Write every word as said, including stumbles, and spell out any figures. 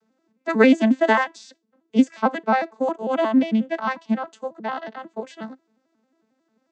The reason for that is covered by a court order, meaning that I cannot talk about it, unfortunately.